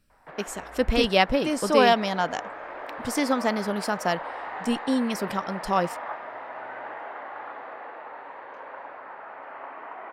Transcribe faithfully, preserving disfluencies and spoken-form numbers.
Exakt. För pig är pig. Det är så det, jag menade. Precis som sen i så liksom så här, det är ingen som kan ta if-